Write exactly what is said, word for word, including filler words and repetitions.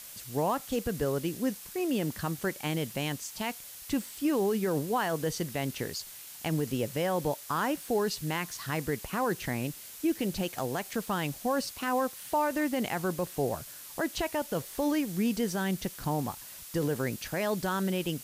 Raw capability with premium comfort and advanced tech to fuel your wildest adventures. And with the available iForce Max hybrid powertrain, you can take electrifying horsepower farther than ever before. Or check out the fully redesigned Tacoma, delivering trail-dominating